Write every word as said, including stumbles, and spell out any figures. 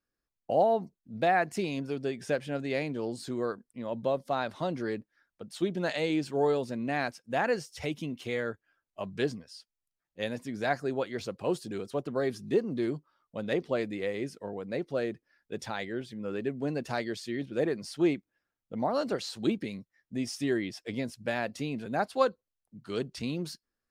all bad teams, with the exception of the Angels, who are, you know, above five hundred, but sweeping the A's, Royals, and Nats, that is taking care of business. And it's exactly what you're supposed to do. It's what the Braves didn't do when they played the A's or when they played the Tigers, even though they did win the Tigers series, but they didn't sweep. The Marlins are sweeping these series against bad teams, and that's what good teams